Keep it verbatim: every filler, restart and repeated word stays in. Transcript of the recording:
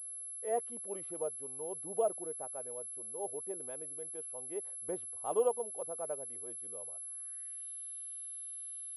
একই পরিষেবার জন্য দুবার করে টাকা নেওয়ার জন্য হোটেল ম্যানেজমেন্টের সঙ্গে বেশ ভালো রকম কথা কাটাকাটি হয়েছিল আমার।